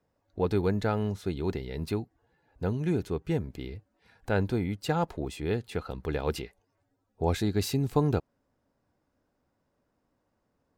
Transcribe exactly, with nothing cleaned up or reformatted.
我对文章虽有点研究，能略作辨别，但对于家谱学却很不了解。我是一个新风的